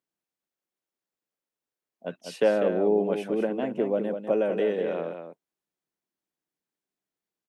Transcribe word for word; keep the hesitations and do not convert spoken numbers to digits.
अच्छा, वो मशहूर है ना कि वन एप्पल अ डे।